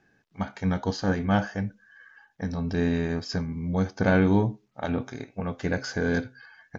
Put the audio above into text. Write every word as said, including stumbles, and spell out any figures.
más que una cosa de imagen, en donde se muestra algo a lo que uno quiere acceder.